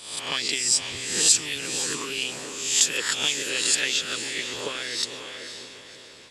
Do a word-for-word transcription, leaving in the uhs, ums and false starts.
point is this room and green to the kind of vegetation that will be required.